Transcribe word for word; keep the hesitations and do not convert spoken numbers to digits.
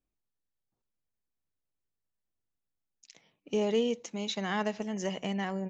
يا ريت، ماشي، انا قاعده فعلا زهقانه قوي